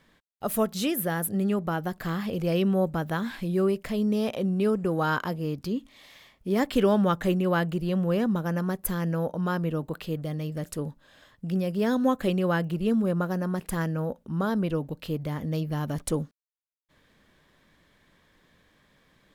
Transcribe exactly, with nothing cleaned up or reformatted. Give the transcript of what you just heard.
Fort Jesus nĩ nyũmba thaka ĩrĩa ĩ Mombatha yũĩkaine nĩ ũndũ wa agendi, yakirwo mwaka-inĩ wa ngiri ĩmwe magana matano ma mĩrongo kenda na ithatũ nginyagia mwaka-inĩ wa ngiri ĩmwe magana matano ma mĩrongo kenda na ithathatũ.